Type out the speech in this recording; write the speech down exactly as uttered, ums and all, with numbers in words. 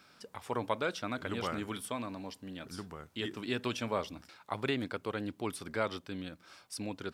А форма подачи, она, конечно, любая. Эволюционно она может меняться. Любая. И, и... Это, и это очень важно. А время, которое они пользуются гаджетами, смотрят